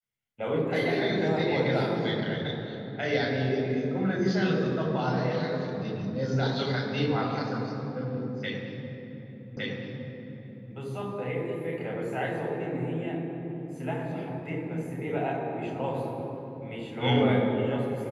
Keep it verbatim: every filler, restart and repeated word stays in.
لو أنت أي حاجة في شايفها الدنيا كده على كويسة. فكرة أي يعني ال الجملة دي سهلة تتطبّق على أي حاجة في الدنيا، إن هي سلاح ذو حدين وعلى حسب استخدام الإنسان. بالضبط، هي دي الفكرة، بس عايز أقول إن هي سلاح ذو حدين، بس بإيه بقى، بشراسة، مش اللي إمم. هو justice